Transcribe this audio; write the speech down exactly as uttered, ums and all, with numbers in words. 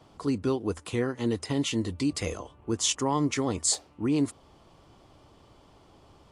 built with care and attention to detail, with strong joints, reinforced